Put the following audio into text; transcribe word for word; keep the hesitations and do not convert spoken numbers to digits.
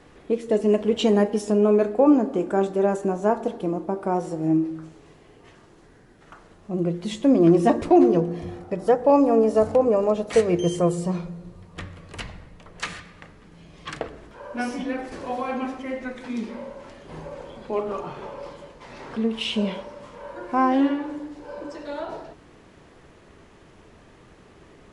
И, кстати, на ключе написан номер комнаты, и каждый раз на завтраке мы показываем. Он говорит: ты что, меня не запомнил? Говорит: запомнил, не запомнил, может, ты выписался. Ключи. Hi.